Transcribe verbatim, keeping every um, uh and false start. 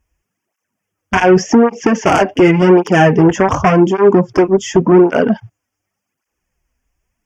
عروسیمون سه ساعت گریه میکردیم چون خانجون گفته بود شگون داره.